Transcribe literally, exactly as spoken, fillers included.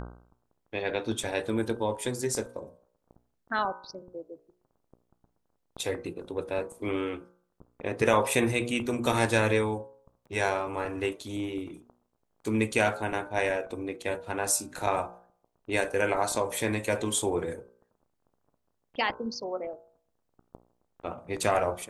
मैं अगर तू चाहे तो मैं तेरे को ऑप्शंस दे सकता हूँ। हाँ, ऑप्शन दे देती चल ठीक है, तू बता। हम्म, तेरा ऑप्शन है कि तुम कहाँ जा रहे हो, या मान ले कि तुमने क्या खाना खाया, तुमने क्या खाना सीखा, या तेरा लास्ट ऑप्शन है क्या तुम सो रहे हो। क्या तुम सो रहे हो? हाँ, ये चार ऑप्शन।